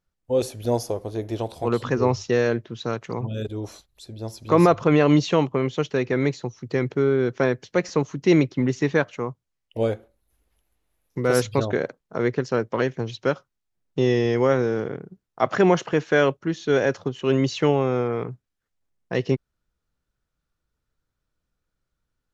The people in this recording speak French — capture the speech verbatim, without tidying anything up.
Ouais, c'est bien ça, quand t'es avec des gens pour le tranquilles. euh, présentiel, tout ça, tu vois. Ouais, de ouf. C'est bien, c'est bien Comme ça. ma première mission, ma première mission, j'étais avec un mec qui s'en foutait un peu, enfin, c'est pas qu'il s'en foutait, mais qui me laissait faire, tu vois. Ouais, ça Bah, je c'est pense bien. que avec elle, ça va être pareil, enfin, j'espère. Et ouais, euh, après, moi, je préfère plus euh, être sur une mission euh, avec